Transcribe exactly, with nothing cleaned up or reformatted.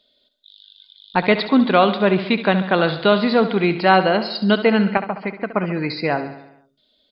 Aquests controls verifiquen que les dosis autoritzades no tenen cap efecte perjudicial.